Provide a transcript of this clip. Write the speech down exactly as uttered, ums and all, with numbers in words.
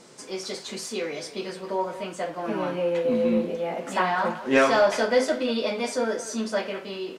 is just too serious because with all the things that are going on. Yeah, yeah, yeah, yeah, yeah, yeah, exactly. You know? Yeah. So, so this will be, and this will, it seems like it'll be